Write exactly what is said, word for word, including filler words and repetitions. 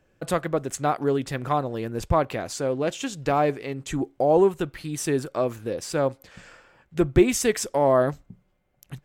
to talk about that's not really Tim Connolly in this podcast. So let's just dive into all of the pieces of this. So the basics are